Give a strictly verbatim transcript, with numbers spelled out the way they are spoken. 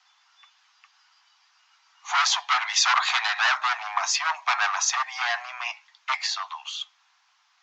Fue supervisor general de animación para la serie anime Exodus.